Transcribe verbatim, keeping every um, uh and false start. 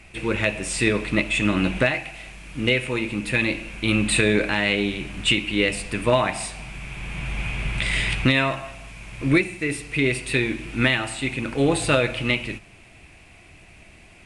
would have the seal connection on the back, and therefore you can turn it into a G P S device. Now with this P S two mouse you can also connect it